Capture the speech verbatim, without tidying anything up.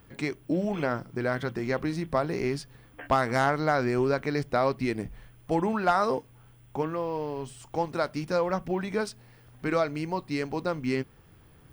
que una de las estrategias principales es pagar la deuda que el Estado tiene. Por un lado, con los contratistas de obras públicas, pero al mismo tiempo también